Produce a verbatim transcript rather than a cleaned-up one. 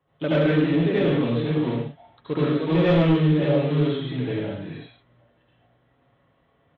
La presidencia del Consejo corresponde anualmente a uno de sus integrantes.